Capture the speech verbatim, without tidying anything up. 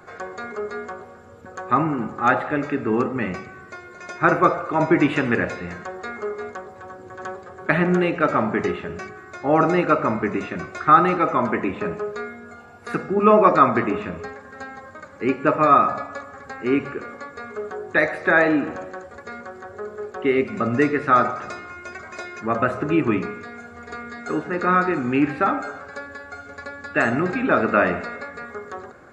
हम आजकल के दौर में हर वक्त कंपटीशन में रहते हैं। पहनने का कंपटीशन, ओढ़ने का कंपटीशन, खाने का कंपटीशन, स्कूलों का कंपटीशन। एक दफ़ा एक टेक्सटाइल के एक बंदे के साथ वाबस्तगी हुई तो उसने कहा कि मीर साहब तैनू की लगता है